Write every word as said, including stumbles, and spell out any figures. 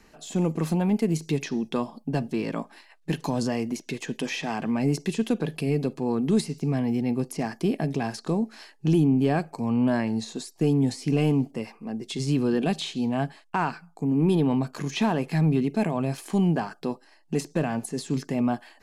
Sono profondamente dispiaciuto, davvero. Per cosa è dispiaciuto Sharma? È dispiaciuto perché dopo due settimane di negoziati a Glasgow, l'India, con il sostegno silente ma decisivo della Cina, ha, con un minimo ma cruciale cambio di parole, affondato le speranze sul tema